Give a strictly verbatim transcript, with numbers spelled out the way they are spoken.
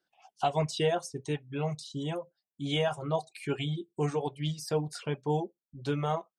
Avant-hier, c'était Blantyre, hier North Curry, aujourd'hui South Reppo, demain